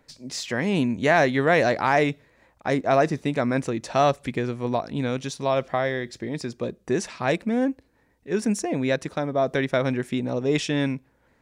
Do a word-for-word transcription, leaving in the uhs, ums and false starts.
strain. Yeah, you're right. Like I, I, I like to think I'm mentally tough because of a lot, you know, just a lot of prior experiences. But this hike, man, it was insane. We had to climb about thirty-five hundred feet in elevation.